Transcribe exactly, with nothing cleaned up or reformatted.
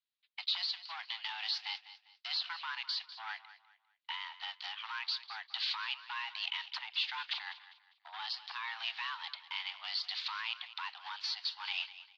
It's just important to notice that this harmonic support, uh, that the harmonic support defined by the M-type structure was entirely valid, and it was defined by the one six one eight